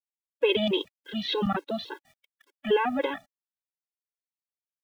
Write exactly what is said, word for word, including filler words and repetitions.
perenne, rizomatosa, glabra,